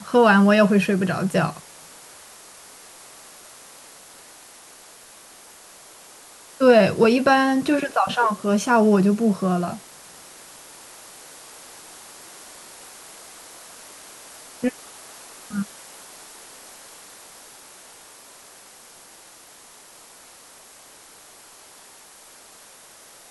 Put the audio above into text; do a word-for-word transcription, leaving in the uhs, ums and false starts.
喝完我也会睡不着觉。对，我一般就是早上喝，下午我就不喝了。